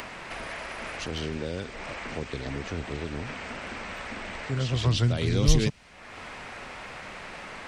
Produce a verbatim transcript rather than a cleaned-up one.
O sea, sesenta, o tenía muchos entonces, ¿no? sesenta y dos y